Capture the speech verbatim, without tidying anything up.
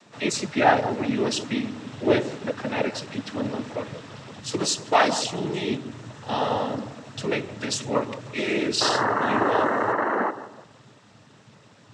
A C P I over U S B with the kinetics of each one of them. So the supplies you need um, to make this work is you, um,